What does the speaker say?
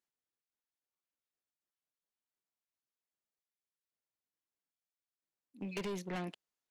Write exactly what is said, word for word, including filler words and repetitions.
Gris blanco.